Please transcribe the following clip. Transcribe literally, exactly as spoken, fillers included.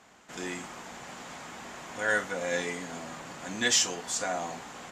the Larrivee um, initial sound